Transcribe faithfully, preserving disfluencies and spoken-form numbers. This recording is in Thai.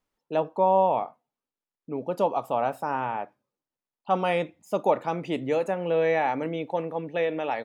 แล้วก็หนูก็จบอักษรศาสตร์ทำไมสะกดคำผิดเยอะจังเลยอะมันมีคนคอมเพลนมาหลาย